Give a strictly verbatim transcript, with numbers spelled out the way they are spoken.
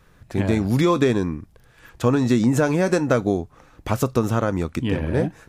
굉장히 예. 우려되는 저는 이제 인상해야 된다고 봤었던 사람이었기 때문에 예.